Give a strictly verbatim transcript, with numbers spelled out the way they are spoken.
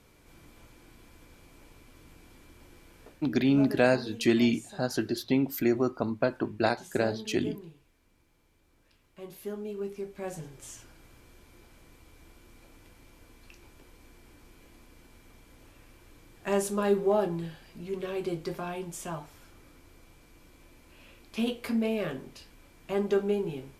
Green grass jelly has a distinct flavor compared to black grass Son, hear jelly. me and fill me with your presence. As my one united divine self, take command and dominion